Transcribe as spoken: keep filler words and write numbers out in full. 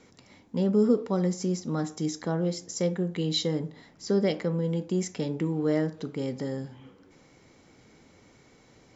neighbourhood policies must discourage segregation so that communities can do well together